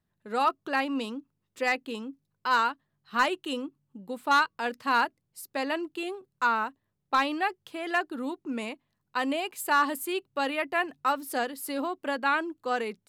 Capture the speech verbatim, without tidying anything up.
Rock climbing, trekking आ hiking, गुफा अर्थात स्पेलन्किंग आ पानिक खेलक रूपमे अनेक साहसिक पर्यटन अवसर सेहो प्रदान करैत।